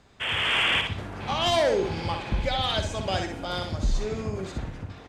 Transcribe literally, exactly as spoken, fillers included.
Oh my God, somebody find my shoes.